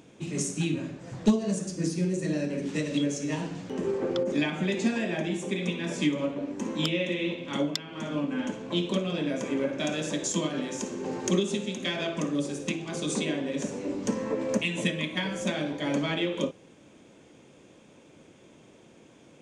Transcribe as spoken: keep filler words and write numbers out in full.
festiva, todas las expresiones de la, de la diversidad. La flecha de la discriminación hiere a una Madonna, ícono de las libertades sexuales, crucificada por los estigmas sociales, en semejanza al Calvario.